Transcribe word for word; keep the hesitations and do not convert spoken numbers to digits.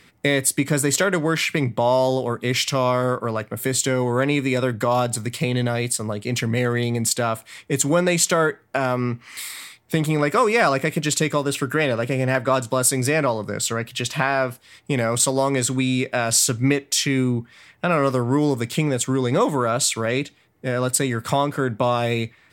It's because they started worshiping Baal or Ishtar or like Mephisto or any of the other gods of the Canaanites and like intermarrying and stuff. It's when they start um, thinking like, oh yeah, like I could just take all this for granted. Like I can have God's blessings and all of this, or I could just have, you know, so long as we uh, submit to, I don't know, the rule of the king that's ruling over us, right? Uh, let's say you're conquered by